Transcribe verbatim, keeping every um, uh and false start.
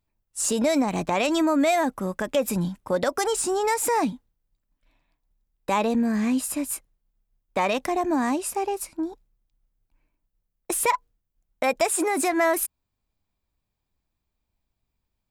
死ぬなら誰にも迷惑をかけずに孤独に死になさい。誰も愛さず、誰からも愛されずに。さ、私の邪魔を